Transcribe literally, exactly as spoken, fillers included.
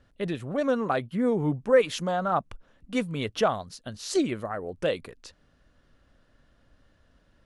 It is women like you who brace men up. Give me a chance and see if I will take it."